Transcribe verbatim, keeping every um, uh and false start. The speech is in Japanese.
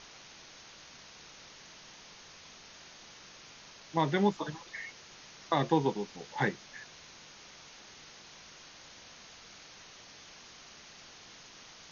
まあ、でもそれ、あ、どうぞどうぞ。はい。